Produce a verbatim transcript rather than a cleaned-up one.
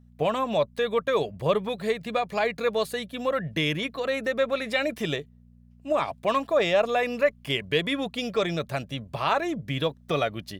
ଆପଣ ମତେ ଗୋଟେ ଓଭରବୁକ୍ ହେଇଥିବା ଫ୍ଲାଇଟ୍‌ରେ ବସେଇକି ମୋର ଡେରି କରେଇଦେବେ ବୋଲି ଜାଣିଥିଲେ, ମୁଁ ଆପଣଙ୍କ ଏୟାରଲାଇନ୍‌ରେ କେବେ ବି ବୁକିଂ କରିନଥାନ୍ତି, ଭାରି ବିରକ୍ତ ଲାଗୁଚି ।